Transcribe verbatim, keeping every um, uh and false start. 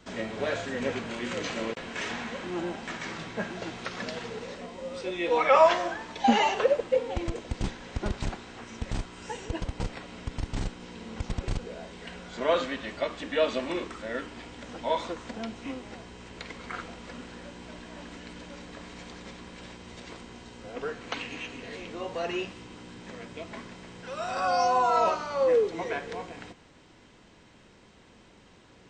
And last year I never believed it. So you like, oh! Здравствуйте, как тебя зовут? Ах. Robert, there you go, buddy. Oh! Come on back, come on back.